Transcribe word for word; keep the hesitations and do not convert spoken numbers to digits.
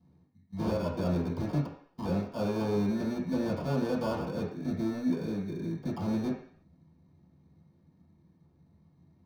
la maternelle. Ja, øh, men, men jeg tror netop også, at det, det kommer lidt